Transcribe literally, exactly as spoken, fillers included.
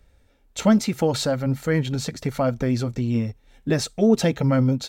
twenty-four seven, three hundred sixty-five days of the year. Let's all take a moment